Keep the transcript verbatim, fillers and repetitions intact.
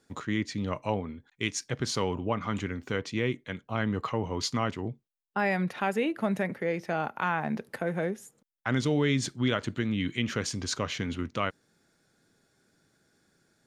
Creating Your Own. It's episode one hundred thirty-eight, and I'm your co-host, Nigel. I am Tazzy, content creator and co-host. And as always, we like to bring you interesting discussions with diverse